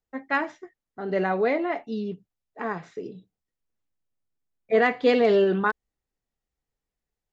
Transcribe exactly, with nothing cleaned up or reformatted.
esa casa donde la abuela y, ah, sí, era aquel el más